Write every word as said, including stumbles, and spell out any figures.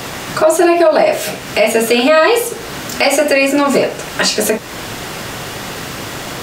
Qual será que eu levo? Essa é cem reais, essa é três e noventa. Acho que essa